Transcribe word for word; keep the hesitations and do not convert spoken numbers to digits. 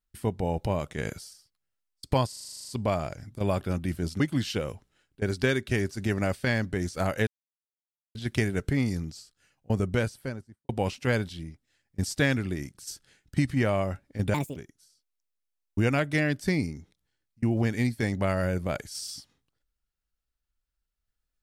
Football Podcast, sponsored by the Lockdown Defense weekly show that is dedicated to giving our fan base our educated opinions on the best fantasy football strategy in standard leagues, P P R, and dynasty leagues. We are not guaranteeing you will win anything by our advice.